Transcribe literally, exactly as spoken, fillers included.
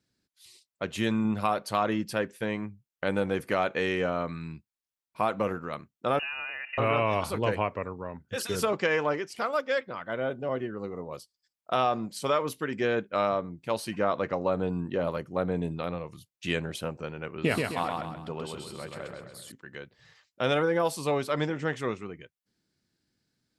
a gin hot toddy type thing, and then they've got a um, hot buttered rum. And I, I, oh, okay. I love hot buttered rum. It's, it's okay. Like it's kind of like eggnog. I had no idea really what it was. Um, so that was pretty good. Um, Kelsey got like a lemon, yeah, like lemon and I don't know if it was gin or something, and it was yeah, hot, yeah, hot and delicious. delicious. I tried it. It was super good. And then everything else is always, I mean, their drinks are always really good.